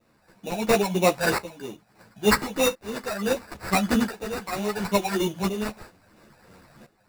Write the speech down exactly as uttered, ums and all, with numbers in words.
মমতা বন্দ্যোপাধ্যায়ের সঙ্গে। বস্তুত এই কারণে শান্তিনিকেতনে বাংলাদেশ ভবনের উদ্বোধনে